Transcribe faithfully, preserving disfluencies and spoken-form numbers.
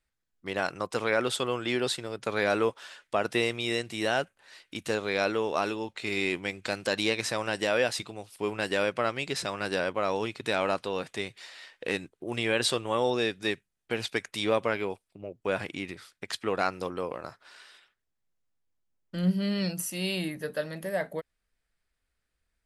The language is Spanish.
Mira, no te regalo solo un libro, sino que te regalo parte de mi identidad y te regalo algo que me encantaría que sea una llave, así como fue una llave para mí, que sea una llave para vos y que te abra todo este eh, universo nuevo de, de perspectiva para que vos como puedas ir explorándolo, ¿verdad? Ujú, sí, totalmente de acuerdo.